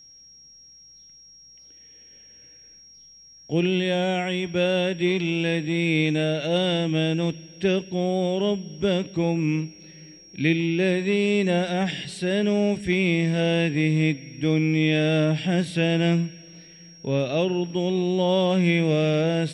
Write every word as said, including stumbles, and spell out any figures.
قل يا عبادي الذين آمنوا اتقوا ربكم للذين أحسنوا في هذه الدنيا حسنة وأرض الله واسعة